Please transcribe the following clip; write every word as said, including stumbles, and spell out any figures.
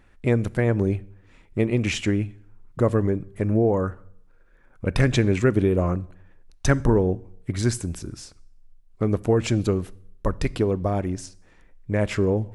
and the family, in industry, government, and war, attention is riveted on temporal existences, on the fortunes of particular bodies, natural